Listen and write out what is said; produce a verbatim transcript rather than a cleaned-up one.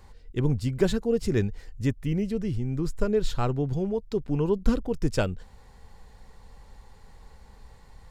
এবং জিজ্ঞাসা করেছিলেন যে তিনি যদি হিন্দুস্থানের সার্বভৌমত্ব পুনরুদ্ধার করতে চান।